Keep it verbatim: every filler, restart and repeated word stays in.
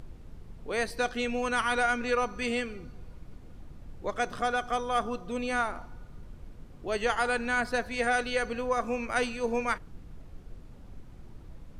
ويستقيمون على أمر ربهم. وقد خلق الله الدنيا وجعل الناس فيها ليبلوهم أيهم